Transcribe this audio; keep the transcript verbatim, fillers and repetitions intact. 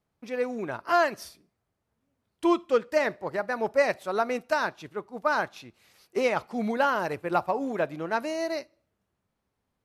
una, anzi, tutto il tempo che abbiamo perso a lamentarci, preoccuparci e accumulare per la paura di non avere,